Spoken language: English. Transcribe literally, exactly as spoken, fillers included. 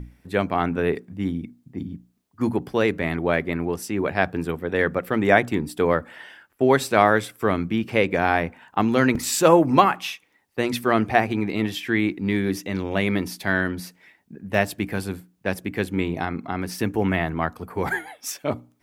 jump on the the the Google Play bandwagon. We'll see what happens over there. But from the iTunes store, four stars from B K Guy. I'm learning so much. Thanks for unpacking the industry news in layman's terms. That's because of that's because me. I'm I'm a simple man, Mark LaCour. So